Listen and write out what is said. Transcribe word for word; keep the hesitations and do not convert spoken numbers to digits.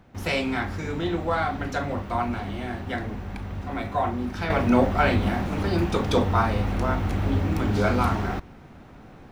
เซ็งอ่ะคือไม่รู้ว่ามันจะหมดตอนไหนอ่ะอย่างสมัยก่อนมีไข้หวัดนกอะไรเงี้ยมันก็ยังจบจบไปว่านี่เหมือนเรื้อรังอ่ะ